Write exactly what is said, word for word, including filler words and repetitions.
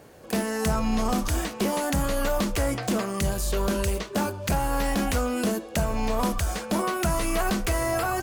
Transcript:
Quedamos y ahora lo que yo ya solita cae en donde estamos.